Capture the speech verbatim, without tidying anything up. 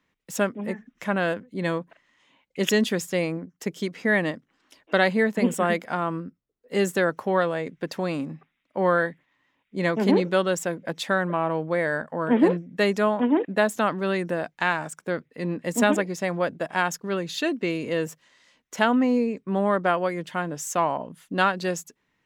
So it Yeah. kind of, you know, it's interesting to keep hearing it. But I hear things like, um, is there a correlate between? Or, you know, can you Mhm. build us a, a churn model where? Or, Mhm. and they don't, Mhm. that's not really the ask. The, and it sounds Mhm. like you're saying what the ask really should be is tell me more about what you're trying to solve, not just